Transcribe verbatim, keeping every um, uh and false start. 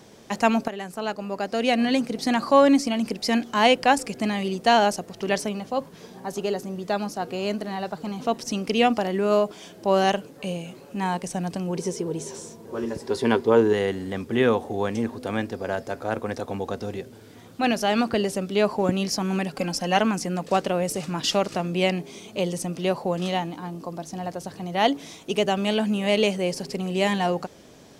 Estamos para lanzar la convocatoria, no la inscripción a jóvenes, sino la inscripción a E C As que estén habilitadas a postularse a INEFOP, así que las invitamos a que entren a la página de INEFOP, se inscriban para luego poder, eh, nada, que se anoten gurises y gurisas. ¿Cuál es la situación actual del empleo juvenil justamente para atacar con esta convocatoria? Bueno, sabemos que el desempleo juvenil son números que nos alarman, siendo cuatro veces mayor también el desempleo juvenil en, en comparación a la tasa general, y que también los niveles de sostenibilidad en la educación